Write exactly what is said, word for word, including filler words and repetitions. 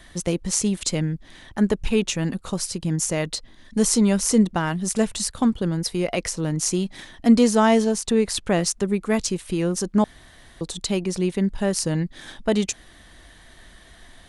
as they perceived him, and the patron, accosting him, said, "The Signor Sindbad has left his compliments for your Excellency, and desires us to express the regret he feels at not able to take his leave in person, but he